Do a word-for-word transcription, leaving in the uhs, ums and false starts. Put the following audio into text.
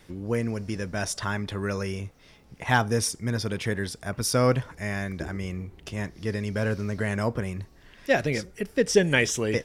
when would be the best time to really have this Minnesota Traders episode. And I mean, can't get any better than the grand opening. Yeah, I think it, it fits in nicely. It,